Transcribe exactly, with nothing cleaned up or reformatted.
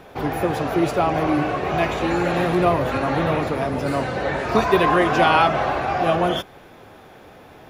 We throw some freestyle maybe next year in there. Who knows? You know, who knows what happens? I know Clint did a great job. You know, once